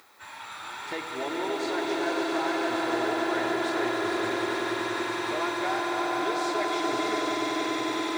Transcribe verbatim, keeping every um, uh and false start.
Take one little section at a time and put all brand new staples in. So I've got this section here.